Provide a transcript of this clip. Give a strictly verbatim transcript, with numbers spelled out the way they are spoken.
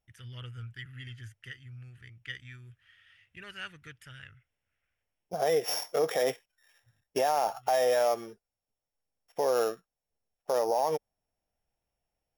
it's a lot of them. They really just get you moving, get you, you know, to have a good time. Nice. Okay. Yeah, I um for for a long